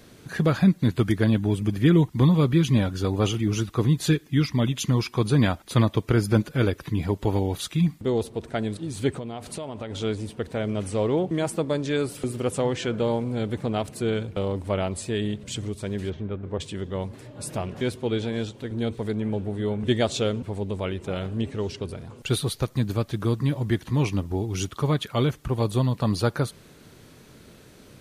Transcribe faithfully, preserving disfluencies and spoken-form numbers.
Chyba chętnych do biegania było zbyt wielu, bo nowa bieżnia, jak zauważyli użytkownicy, już ma liczne uszkodzenia. Co na to prezydent elekt Michał Powałowski? Było spotkanie z wykonawcą, a także z inspektorem nadzoru. Miasto będzie zwracało się do wykonawcy o gwarancję i przywrócenie bieżni do właściwego stanu. Jest podejrzenie, że w nieodpowiednim obuwiu biegacze powodowali te mikrouszkodzenia. Przez ostatnie dwa tygodnie obiekt można było użytkować, ale wprowadzono tam zakaz